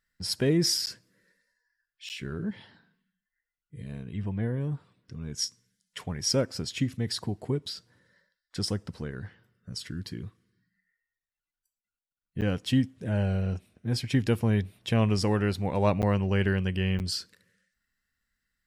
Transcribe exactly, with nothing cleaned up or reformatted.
Space. Sure. And Evil Mario donates twenty-six. Says Chief makes cool quips, just like the player. That's true too. Yeah, Chief, uh, Master Chief definitely challenges orders more, a lot more in the later in the games.